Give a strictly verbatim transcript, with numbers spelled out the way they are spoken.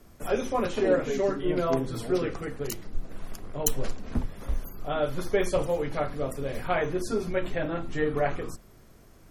I just want to share a short email just really quickly, hopefully. Uh, just based off what we talked about today. Hi, this is McKenna J. Brackett.